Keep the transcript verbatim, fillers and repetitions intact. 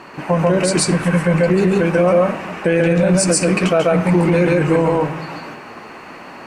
accounted significantly by the Tyrrhenian cycle trapping cool air below.